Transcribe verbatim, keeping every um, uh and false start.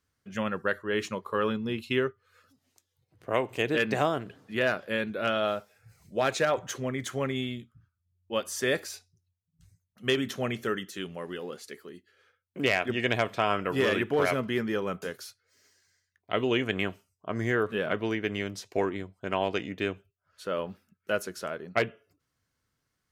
join a recreational curling league here. Bro, get it and, done. Yeah, and uh, watch out twenty twenty, what, six? Maybe twenty thirty-two, more realistically. Yeah, you're, you're going to have time to yeah, really Yeah, your boy's going to be in the Olympics. I believe in you. I'm here. Yeah. I believe in you and support you in all that you do. So, that's exciting. I